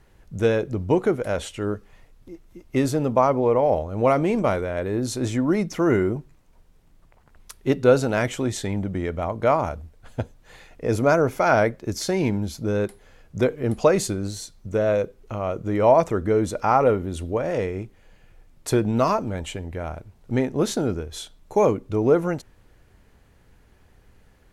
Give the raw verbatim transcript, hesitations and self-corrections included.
that the book of Esther is in the Bible at all. And what I mean by that is, as you read through, it doesn't actually seem to be about God. As a matter of fact, it seems that there, in places that uh, the author goes out of his way to not mention God. I mean, listen to this. Quote, deliverance